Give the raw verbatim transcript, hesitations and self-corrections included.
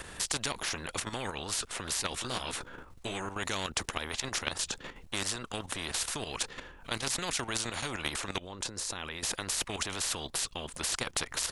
Deduction of morals from self-love or a regard to private interest is an obvious thought, and has not arisen wholly from the wanton sallies and sportive assaults of the sceptics.